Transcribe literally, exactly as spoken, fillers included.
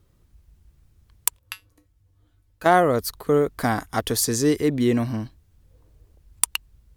Carrot kor ka atosodze ebien ho.